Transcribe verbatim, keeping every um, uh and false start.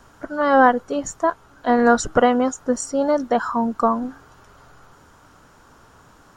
Nueva artista en los Premios de Cine de Hong Kong.